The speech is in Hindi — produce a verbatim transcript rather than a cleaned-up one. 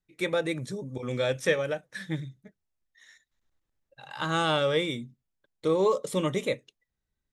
के बाद एक जोक बोलूंगा अच्छे वाला। हाँ भाई। तो सुनो ठीक है।